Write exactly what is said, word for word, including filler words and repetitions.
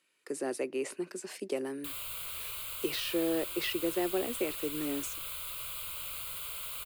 köze az egésznek, az a figyelem. És, és igazából ezért egy nagyon